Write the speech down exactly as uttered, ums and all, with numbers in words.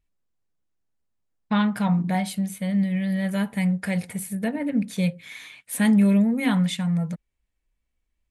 Kankam ben şimdi senin ürününe zaten kalitesiz demedim ki. Sen yorumumu yanlış anladın.